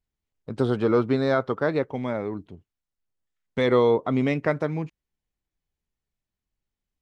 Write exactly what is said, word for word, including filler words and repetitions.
Entonces yo los vine a tocar ya como de adulto. Pero a mí me encantan mucho